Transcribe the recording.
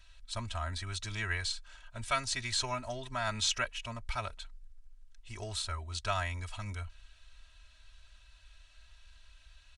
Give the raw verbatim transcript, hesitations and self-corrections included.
Sometimes he was delirious, and fancied he saw an old man stretched on a pallet. He also was dying of hunger.